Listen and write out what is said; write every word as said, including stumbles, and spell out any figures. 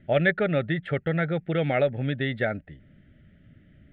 ଅନେକ ନଦୀ ଛୋଟନାଗପୁର ମାଳଭୂମି ଦେଇ ଯାଆନ୍ତି।